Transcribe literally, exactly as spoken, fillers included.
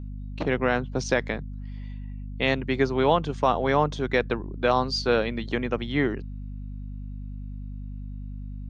kilograms per second. And because we want to find, we want to get the, the answer in the unit of years.